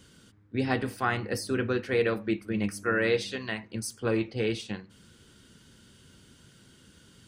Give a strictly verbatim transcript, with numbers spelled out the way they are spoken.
We had to find a suitable trade-off between exploration and exploitation.